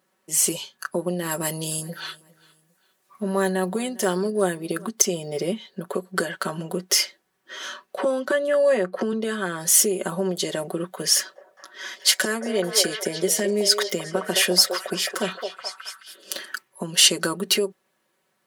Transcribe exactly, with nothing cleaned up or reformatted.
Amaizi ogu naaba ninywa. Omwana gw'entamu gwabaire gutiinire nikwo kugarukamu guti. Kwonka nyowe kundi ahansi ahu omugyera gurikuza. Kikabaire nikyetegyesa amaizi kutemba akashozi kukuhika? Omushega gutyo